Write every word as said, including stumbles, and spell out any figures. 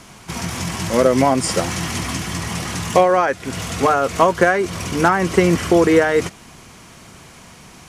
What a monster. Alright, well, okay, nineteen forty-eight.